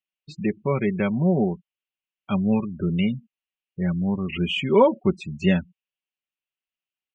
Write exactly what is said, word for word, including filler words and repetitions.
d'efforts et d'amour, amour donné et amour reçu au quotidien.